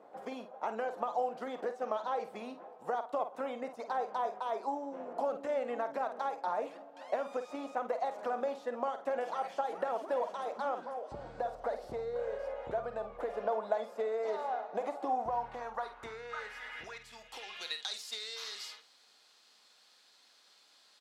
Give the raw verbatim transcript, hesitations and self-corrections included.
V, I nurse my own drip into my I V. Wrapped up three nitty I, I, I, ooh. Containing I got I, I. Emphasis, I'm the exclamation mark, turning upside down, still I am. That's precious. Grabbing them crazy, no license. Niggas too wrong, can't write this. Way too cold with it, ices.